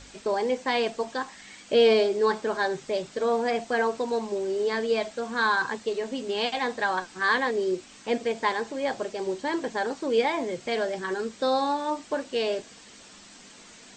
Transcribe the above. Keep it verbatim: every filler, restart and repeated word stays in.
todo en esa época, eh, nuestros ancestros eh, fueron como muy abiertos a, a que ellos vinieran, trabajaran y empezaran su vida, porque muchos empezaron su vida desde cero, dejaron todo porque